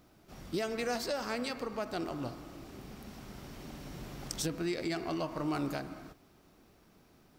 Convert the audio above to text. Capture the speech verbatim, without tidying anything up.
Yang dirasa hanya perbuatan Allah, seperti yang Allah firmankan,